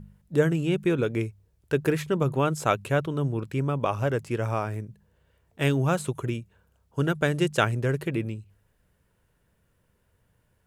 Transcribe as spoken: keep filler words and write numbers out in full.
ॼणु इएं पियो लॻे त कृष्ण भॻवान साक्षात उन मूर्तिअ मां ॿाहिरि अची रहा आहिनि ऐं उहा सुखड़ी हुन पंहिंजे चाहींदड़ खे ॾिनी।